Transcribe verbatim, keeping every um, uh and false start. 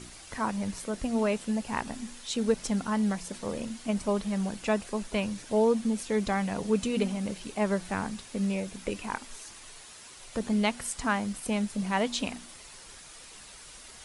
caught him slipping away from the cabin, she whipped him unmercifully, and told him what dreadful things old Mister D'Arnot would do to him if he ever found him near the big house. But the next time Samson had a chance,